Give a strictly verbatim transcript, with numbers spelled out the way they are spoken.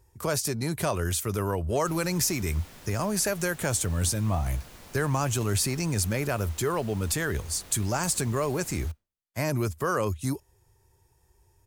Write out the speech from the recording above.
Requested new colors for their award-winning seating, they always have their customers in mind. Their modular seating is made out of durable materials to last and grow with you. And with Burrow, you